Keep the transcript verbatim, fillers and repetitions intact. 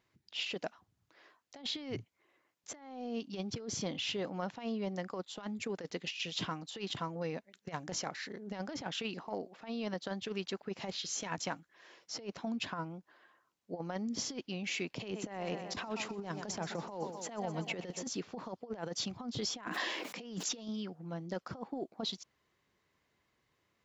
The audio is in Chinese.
是的，但是在研究显示，我们翻译员能够专注的这个时长最长为两个小时，两个小时以后，翻译员的专注力就会开始下降，所以通常我们是允许可以在超出两个小时后，在我们觉得自己负荷不了的情况之下，可以建议我们的客户或是